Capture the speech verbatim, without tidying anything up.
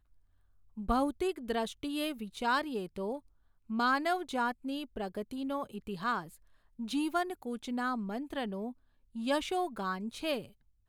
ભૌતિક દૃષ્ટિએ વિચારીએ તો, માનવજાતની પ્રગતિનો ઇતિહાસ, જીવનકૂચના મંત્રનું, યશોગાન છે.